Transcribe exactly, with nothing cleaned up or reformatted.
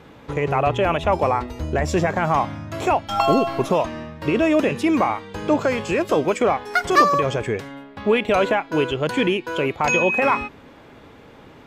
可以达到这样的效果啦。来试下看哈，跳，哦，不错，离得有点近吧，都可以直接走过去了，这都不掉下去。微调一下位置和距离，这一趴就 OK 啦。